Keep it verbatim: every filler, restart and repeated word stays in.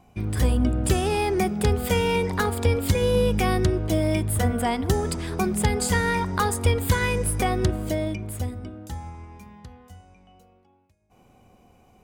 Trinkt Tee mit den Feen auf den Fliegenpilzen, sein Hut und sein Schal aus den feinsten Filzen.